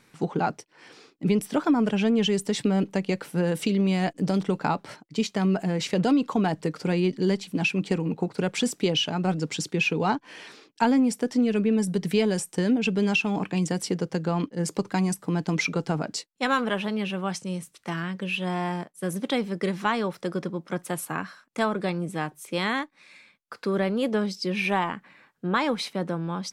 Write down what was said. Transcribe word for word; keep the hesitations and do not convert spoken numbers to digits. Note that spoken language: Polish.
dwóch lat. Więc trochę mam wrażenie, że jesteśmy, tak jak w filmie Don't Look Up, gdzieś tam świadomi komety, która leci w naszym kierunku, która przyspiesza, bardzo przyspieszyła, ale niestety nie robimy zbyt wiele z tym, żeby naszą organizację do tego spotkania z kometą przygotować. Ja mam wrażenie, że właśnie jest tak, że zazwyczaj wygrywają w tego typu procesach te organizacje, które nie dość, że mają świadomość,